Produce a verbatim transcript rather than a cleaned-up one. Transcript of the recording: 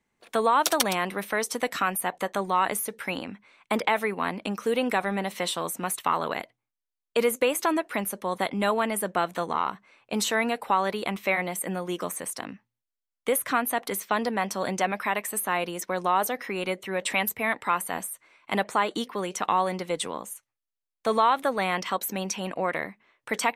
The law of the land refers to the concept that the law is supreme, and everyone, including government officials, must follow it. It is based on the principle that no one is above the law, ensuring equality and fairness in the legal system. This concept is fundamental in democratic societies where laws are created through a transparent process and apply equally to all individuals. The law of the land helps maintain order, protect